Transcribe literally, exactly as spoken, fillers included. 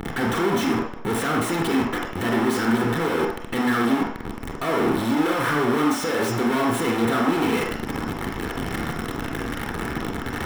I told you, without thinking, that it was under the pillow, and now you... Oh, you know how one says the wrong thing without meaning it.